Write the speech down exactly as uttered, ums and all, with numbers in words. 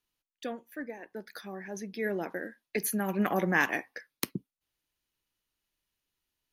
Don't forget that the car has a gear lever, it's not an automatic.